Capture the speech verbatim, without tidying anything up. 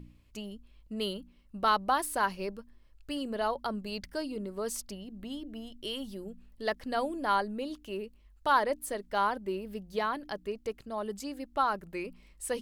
T ਨੇ ਬਾਬਾ ਸਾਹਿਬ Bhimrao Ambedkar university B B A you, Lucknow ਨਾਲ ਮਿਲ ਕੇ ਭਾਰਤ ਸਰਕਾਰ ਦੇ ਵਿਗਿਆਨ ਅਤੇ ਟੈਕਨੋਲੋਜੀ ਵਿਭਾਗ ਦੇ